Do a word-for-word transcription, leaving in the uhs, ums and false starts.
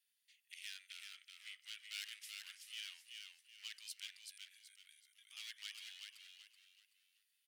And uh, we went back and forth. You know, Michael's been, I like Michael.